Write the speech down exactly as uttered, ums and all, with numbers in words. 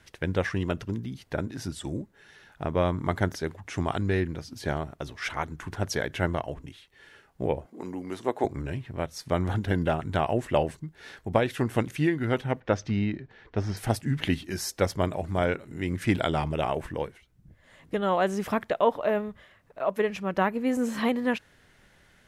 Wenn da schon jemand drin liegt, dann ist es so. Aber man kann es ja gut schon mal anmelden. Das ist ja, also Schaden tut hat es ja scheinbar auch nicht. Oh, und nun müssen wir gucken, ne? Was, wann wir denn da, da auflaufen. Wobei ich schon von vielen gehört habe, dass die, dass es fast üblich ist, dass man auch mal wegen Fehlalarme da aufläuft. Genau, also sie fragte auch, ähm, ob wir denn schon mal da gewesen seien in der Stadt.